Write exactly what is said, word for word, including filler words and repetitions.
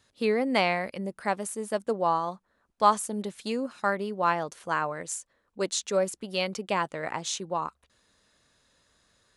Here and there, in the crevices of the wall, blossomed a few hardy wildflowers, which Joyce began to gather as she walked.